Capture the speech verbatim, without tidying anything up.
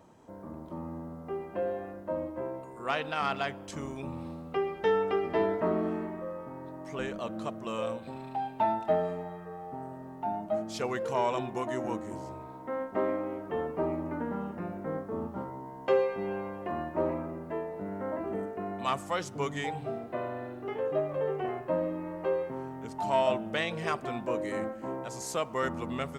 Right now, I'd like to play a couple of, shall we call them boogie woogies. My first boogie is called Binghamton Boogie. That's a suburb of Memphis.